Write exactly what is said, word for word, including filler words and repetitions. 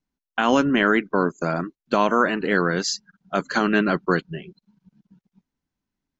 Alan married Bertha, daughter and heiress of Conan of Brittany.